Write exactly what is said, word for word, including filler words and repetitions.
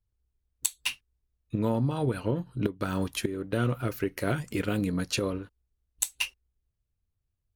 Ngo ma oweko Lubanga ocweyo dano Africa i rangi macol?